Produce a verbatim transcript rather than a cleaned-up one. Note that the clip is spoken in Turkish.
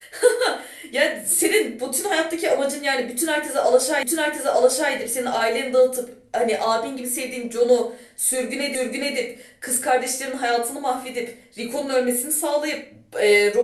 Ya senin bütün hayattaki amacın yani bütün herkese alaşağı, bütün herkese alaşağı edip senin aileni dağıtıp hani abin gibi sevdiğin John'u sürgün edip, sürgün edip kız kardeşlerinin hayatını mahvedip Rico'nun ölmesini sağlayıp e,